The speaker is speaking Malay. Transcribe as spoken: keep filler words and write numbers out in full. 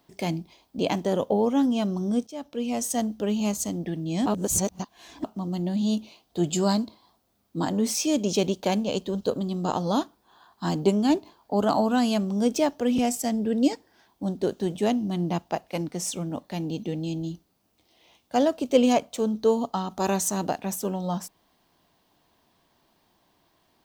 kan di antara orang yang mengejar perhiasan-perhiasan dunia beserta memenuhi tujuan manusia dijadikan, iaitu untuk menyembah Allah, ha, dengan orang-orang yang mengejar perhiasan dunia untuk tujuan mendapatkan keseronokan di dunia ni. Kalau kita lihat contoh uh, para sahabat Rasulullah,